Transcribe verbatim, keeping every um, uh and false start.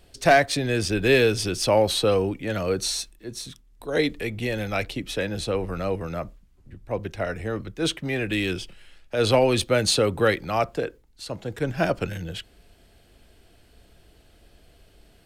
Taxing as it is, it's also, you know, it's it's great, again, and I keep saying this over and over, and I'm, you're probably tired of hearing it, but this community is has always been so great. Not that something couldn't happen in this